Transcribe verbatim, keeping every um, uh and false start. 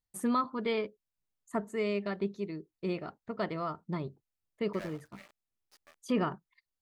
スマホで撮影ができる映画とかではないということですか？違う。